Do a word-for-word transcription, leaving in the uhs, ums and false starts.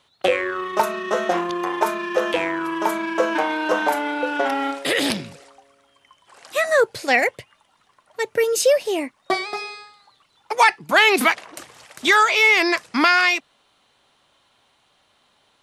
Hello, Plurp. What brings you here? What brings me? You're in my